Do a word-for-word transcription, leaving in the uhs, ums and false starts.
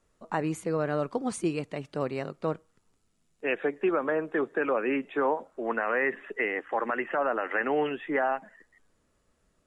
a vicegobernador. ¿Cómo sigue esta historia, doctor? Efectivamente, usted lo ha dicho, una vez eh, formalizada la renuncia,